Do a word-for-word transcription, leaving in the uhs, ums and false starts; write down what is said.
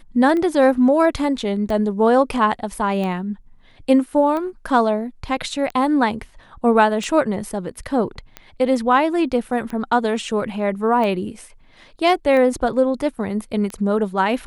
None deserve more attention than the royal cat of Siam. In form, color, texture, and length, or rather shortness of its coat, it is widely different from other short-haired varieties. Yet there is but little difference in its mode of life